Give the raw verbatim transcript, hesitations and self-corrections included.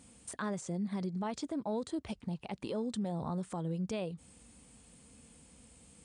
Allison had invited them all to a picnic at the old mill on the following day.